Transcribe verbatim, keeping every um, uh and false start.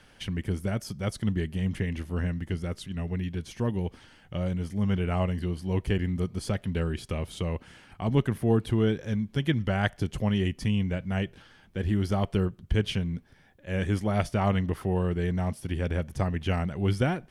because that's that's going to be a game changer for him, because that's, you know, when he did struggle uh, in his limited outings, it was locating the, the secondary stuff. So I'm looking forward to it. And thinking back to twenty eighteen, that night that he was out there pitching, uh, his last outing before they announced that he had to have the Tommy John, was that